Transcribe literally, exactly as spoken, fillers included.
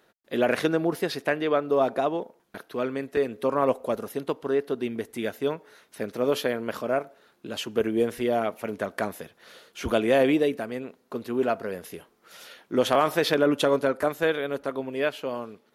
En la región de Murcia se están llevando a cabo actualmente en torno a los cuatrocientos proyectos de investigación centrados en mejorar la supervivencia frente al cáncer, su calidad de vida y también contribuir a la prevención. Los avances en la lucha contra el cáncer en nuestra comunidad son